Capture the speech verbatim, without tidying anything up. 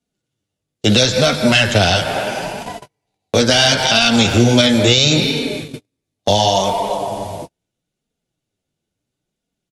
It does not matter whether I am a human being or